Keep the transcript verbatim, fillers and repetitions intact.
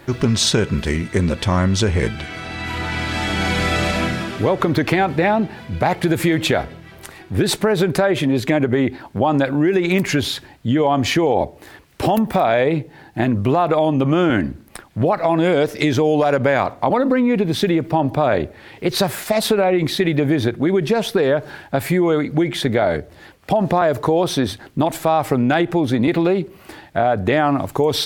Hope and certainty in the times ahead. Welcome to Countdown, Back to the Future. This presentation is going to be one that really interests you, I'm sure. Pompeii and blood on the moon. What on earth is all that about? I want to bring you to the city of Pompeii. It's a fascinating city to visit. We were just there a few weeks ago. Pompeii, of course, is not far from Naples in Italy. Uh, down, of course,